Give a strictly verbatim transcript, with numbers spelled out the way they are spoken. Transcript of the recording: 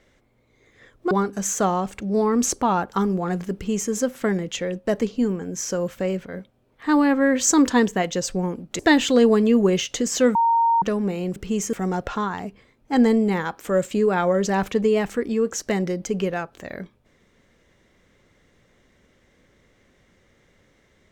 Want a soft, warm spot on one of the pieces of furniture that the humans so favor. However, sometimes that just won't do, especially when you wish to survive a domain piece from up high, and then nap for a few hours after the effort you expended to get up there.